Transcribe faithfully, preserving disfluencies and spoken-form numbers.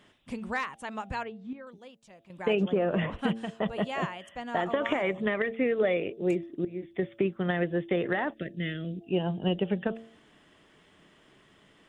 congrats. I'm about a year late to congratulate Thank you. you. But yeah, it's been a That's a okay. Lot. It's never too late. We we used to speak when I was a state rep, but now, you know, in a different company.